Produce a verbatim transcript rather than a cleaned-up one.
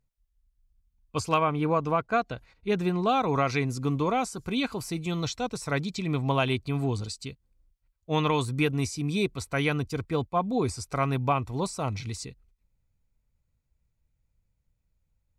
По словам его адвоката, Эдвин Лара, уроженец Гондураса, приехал в Соединенные Штаты с родителями в малолетнем возрасте. Он рос в бедной семье и постоянно терпел побои со стороны банд в Лос-Анджелесе.